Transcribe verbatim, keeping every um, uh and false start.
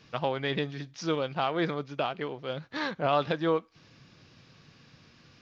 然后我那天就去质问他为什么只打六分，然后他就